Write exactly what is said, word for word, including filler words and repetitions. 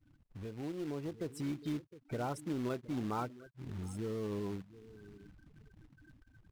Ve vůni můžete cítit krásný mletý mak z